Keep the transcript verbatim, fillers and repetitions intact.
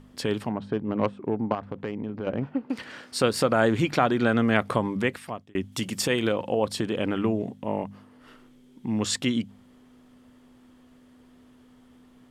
tale for mig selv, men også åbenbart for Daniel der, ikke? så, så der er jo helt klart et eller andet med at komme væk fra det digitale over til det analoge, og måske